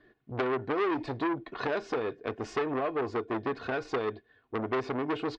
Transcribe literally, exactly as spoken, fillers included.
their ability to do chesed at the same levels that they did chesed when the Beis Hamikdash was